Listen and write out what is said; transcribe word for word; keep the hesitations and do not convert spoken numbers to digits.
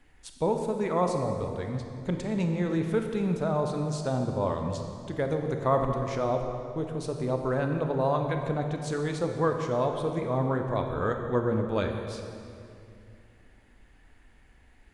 Both of the arsenal buildings, containing nearly fifteen thousand stand-of-arms, together with the carpenter's shop, which was at the upper end of a long and connected series of workshops of the armory proper, were in a blaze.